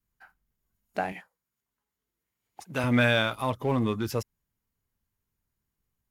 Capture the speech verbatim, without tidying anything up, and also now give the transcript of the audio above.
där. Det här med alkoholen då, du sa